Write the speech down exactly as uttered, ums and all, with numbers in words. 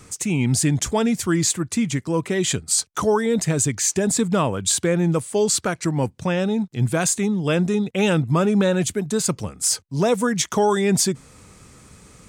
teams in twenty-three strategic locations. Corient has extensive knowledge spanning the full spectrum of planning, investing, lending, and money management disciplines. Leverage Corient's